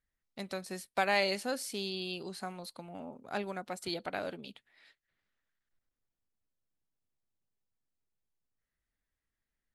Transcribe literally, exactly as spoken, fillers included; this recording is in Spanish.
Entonces, para eso sí usamos como alguna pastilla para dormir.